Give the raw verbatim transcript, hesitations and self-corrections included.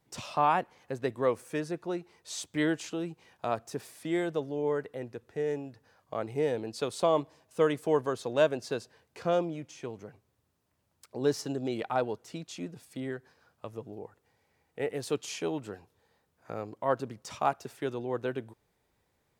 taught as they grow physically, spiritually, uh, to fear the Lord and depend on Him. And so Psalm thirty-four verse eleven says, "Come, you children, listen to me. I will teach you the fear of the Lord." And, and so children um, are to be taught to fear the Lord. They're to